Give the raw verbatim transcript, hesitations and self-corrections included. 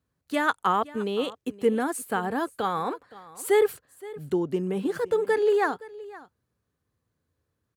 کیا آپ نے اتنا سارا کام صرف دو دن میں ہی ختم کر لیا؟